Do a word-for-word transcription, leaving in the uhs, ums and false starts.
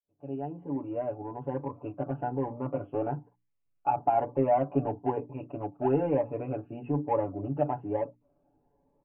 crea inseguridades. Uno no sabe por qué está pasando una persona, aparte a que no puede, que, que no puede hacer ejercicio por alguna incapacidad,